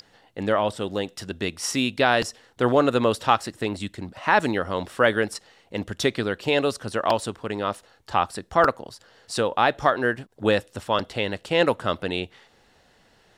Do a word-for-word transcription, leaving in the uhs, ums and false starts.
and they're also linked to the Big C. Guys, they're one of the most toxic things you can have in your home, fragrance, in particular candles, because they're also putting off toxic particles. So I partnered with the Fontana Candle Company.